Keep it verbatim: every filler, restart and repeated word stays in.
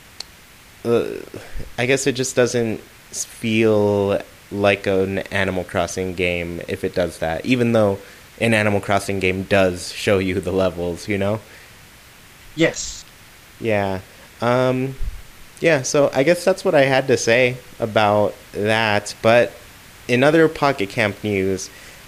uh, I guess it just doesn't feel like an Animal Crossing game if it does that, even though an Animal Crossing game does show you the levels, you know? Yes. Yeah. Um, yeah, so I guess that's what I had to say about that. But in other Pocket Camp news,